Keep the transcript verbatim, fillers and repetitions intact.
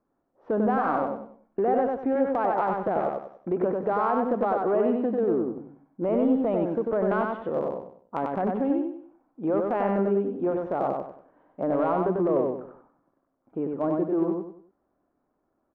So now, let us purify ourselves, because God is about ready to do many things supernatural, our country, your family, yourself, and around the globe. He is going to do